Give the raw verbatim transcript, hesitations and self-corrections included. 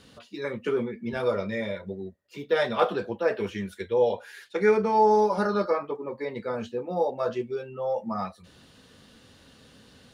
ちょっと見ながらね、僕聞きたいの、後で答えてほしいんですけど、先ほど原田監督の件に関しても、まあ、自分の、まあ、その